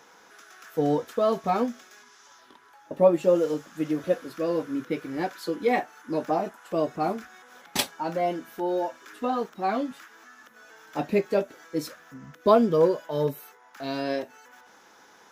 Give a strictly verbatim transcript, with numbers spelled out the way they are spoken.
for twelve pounds. I'll probably show a little video clip as well of me picking it up. So yeah, not bad, twelve pounds. And then for twelve pounds, I picked up this bundle of uh,